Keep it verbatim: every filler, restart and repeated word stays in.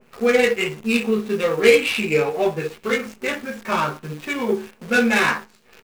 squared is equal to the ratio of the spring stiffness constant to the mass.